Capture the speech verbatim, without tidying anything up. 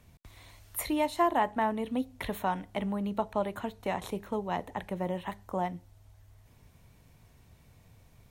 Tria siarad mewn i'r meicroffon er mwyn i bobl recordio allu clywed ar gyfer y rhaglen.